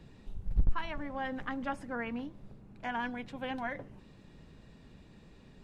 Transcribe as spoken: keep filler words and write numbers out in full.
Hi everyone, I'm Jessica Ramey. And I'm Rachel Van Wert.